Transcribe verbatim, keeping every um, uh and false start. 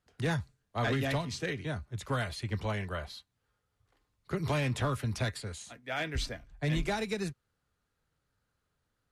Yeah. Uh, at Yankee talked, Stadium. Yeah, it's grass. He can play in grass. Couldn't play in turf in Texas. I, I understand. And, and you got to get his